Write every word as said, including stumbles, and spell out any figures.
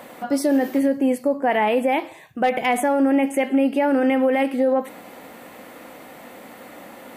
वापस उनतीस सौ तीस को कराई जाए, बट ऐसा उन्होंने एक्सेप्ट नहीं किया। उन्होंने बोला कि जो